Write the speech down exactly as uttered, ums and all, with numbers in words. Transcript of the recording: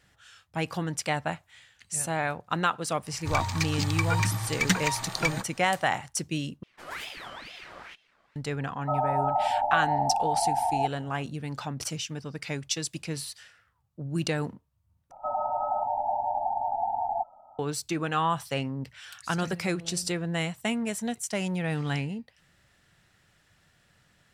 by coming together. Yeah. So, and that was obviously what me and you wanted to do, is to come together, to be doing it on your own, and also feeling like you're in competition with other coaches, because we don't us doing our thing and Stay other coaches doing their thing, isn't it? Stay in your own lane.